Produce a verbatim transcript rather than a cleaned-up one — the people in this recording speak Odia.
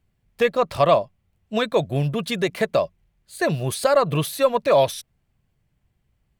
ପ୍ରତ୍ୟେକ ଥର ମୁଁ ଏକ ଗୁଣ୍ଡୁଚି ଦେଖେ ତ ସେ ମୂଷାର ଦୃଶ୍ୟ ମୋତେ ଅସ...